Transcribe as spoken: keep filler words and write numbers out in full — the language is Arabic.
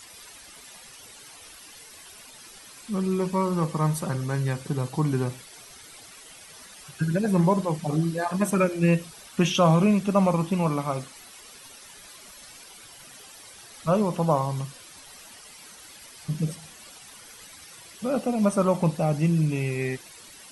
اللي برضه فرنسا المانيا كده كل ده. لازم برضه الحريق يعني مثلا في الشهرين كده مرتين ولا حاجه. ايوه طبعا. بس بقى ترى مثلا لو كنت قاعدين